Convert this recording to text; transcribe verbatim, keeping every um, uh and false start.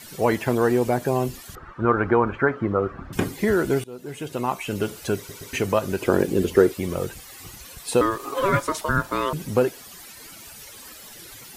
while you turn the radio back on in order to go into straight key mode. Here, there's a, there's just an option to, to push a button to turn it into straight key mode. So, but it,